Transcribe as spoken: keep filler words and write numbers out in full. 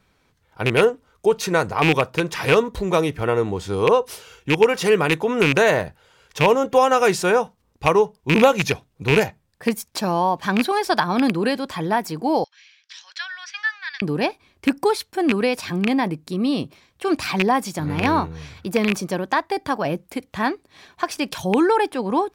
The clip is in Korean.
아니면 꽃이나 나무 같은 자연 풍광이 변하는 모습, 요거를 제일 많이 꼽는데 저는 또 하나가 있어요. 바로 음악이죠. 노래. 그렇죠. 방송에서 나오는 노래도 달라지고 저절로 생각나는 노래, 듣고 싶은 노래의 장르나 느낌이 좀 달라지잖아요. 음. 이제는 진짜로 따뜻하고 애틋한, 확실히 겨울 노래 쪽으로